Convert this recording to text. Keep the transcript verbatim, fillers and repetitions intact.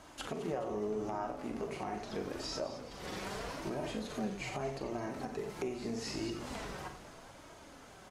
There's going to be a lot of people trying to do this, so we're actually just going to try to land at the agency